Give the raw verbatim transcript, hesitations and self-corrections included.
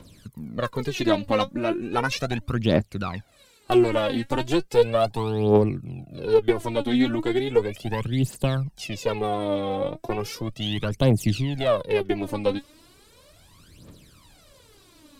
Raccontaci un po' la, la, la nascita del progetto, dai. Allora, il progetto è nato, l'abbiamo fondato io e Luca Grillo, che è il chitarrista. Ci siamo conosciuti in realtà in Sicilia e abbiamo fondato